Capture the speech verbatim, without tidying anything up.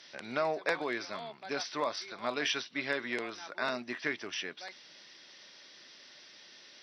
No egoism, distrust, malicious behaviors, and dictatorships.